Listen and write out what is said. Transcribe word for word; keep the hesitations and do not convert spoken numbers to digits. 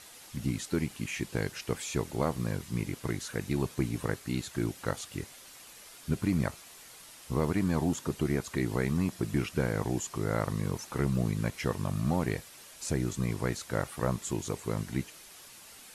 где историки считают, что все главное в мире происходило по европейской указке. Например, во время русско-турецкой войны, побеждая русскую армию в Крыму и на Черном море, союзные войска французов и англичан